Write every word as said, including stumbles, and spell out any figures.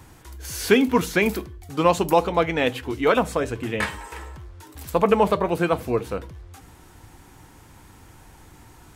cem por cento do nosso bloco magnético. E olha só isso aqui, gente. Só pra demonstrar pra vocês a força.